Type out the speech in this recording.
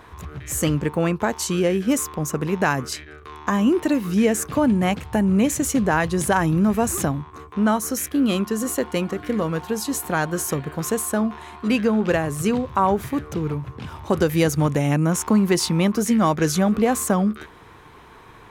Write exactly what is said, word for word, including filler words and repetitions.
Sempre com empatia e responsabilidade. A Entrevias conecta necessidades à inovação. Nossos quinhentos e setenta quilômetros de estradas sob concessão ligam o Brasil ao futuro. Rodovias modernas com investimentos em obras de ampliação,